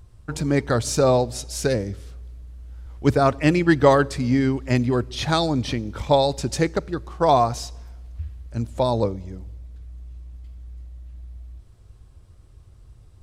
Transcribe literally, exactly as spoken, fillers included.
to make ourselves safe, without any regard to you and your challenging call to take up your cross and follow you.